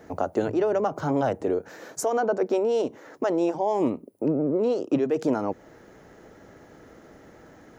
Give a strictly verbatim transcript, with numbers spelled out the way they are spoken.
のかっていうのをいろいろまあ考えてる。そうなった時に、まあ、日本にいるべきなのか